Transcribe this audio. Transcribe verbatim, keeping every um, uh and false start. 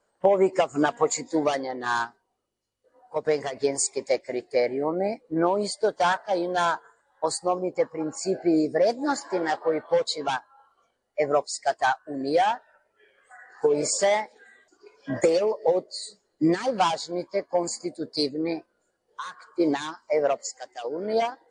povikav na počitування na kopenhagenske te kriterijume, no isto така i na osnovnite principi i vrednosti na koji počiva Evropskata unija, koji se del od najvažnite konstitutivni akti na Evropskata unija,